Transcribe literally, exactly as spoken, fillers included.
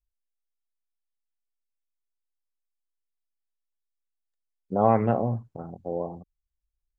نوعا ما اه هو